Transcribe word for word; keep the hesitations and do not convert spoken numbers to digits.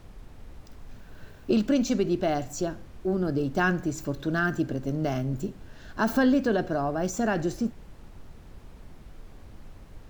Il principe di Persia, uno dei tanti sfortunati pretendenti, ha fallito la prova e sarà giustiziato